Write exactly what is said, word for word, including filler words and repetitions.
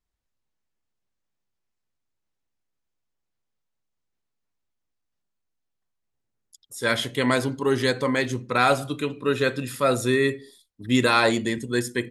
Você acha que é mais um projeto a médio prazo do que um projeto de fazer virar aí dentro da